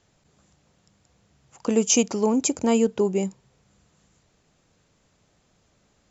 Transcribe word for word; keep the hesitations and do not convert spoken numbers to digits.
включить лунтик на ютубе